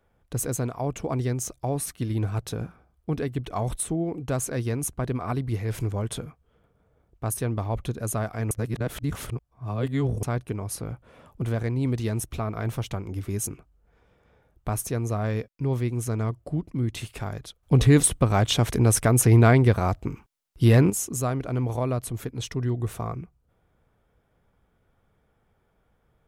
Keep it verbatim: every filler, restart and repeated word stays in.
dass er sein Auto an Jens ausgeliehen hatte. Und er gibt auch zu, dass er Jens bei dem Alibi helfen wollte. Bastian behauptet, er sei ein Zeitgenosse und wäre nie mit Jens' Plan einverstanden gewesen. Bastian sei nur wegen seiner Gutmütigkeit und Hilfsbereitschaft in das Ganze hineingeraten. Jens sei mit einem Roller zum Fitnessstudio gefahren.